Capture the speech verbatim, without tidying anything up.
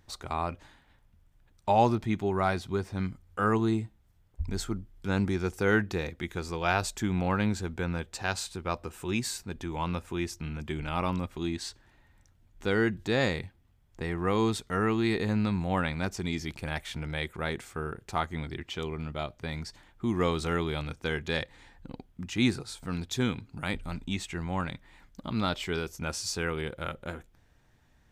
God. All the people rise with him early. This would then be the third day, because the last two mornings have been the test about the fleece, the dew on the fleece and the dew not on the fleece. Third day, they rose early in the morning. That's an easy connection to make, right, for talking with your children about things. Who rose early on the third day? Jesus from the tomb, right, on Easter morning. I'm not sure that's necessarily a, a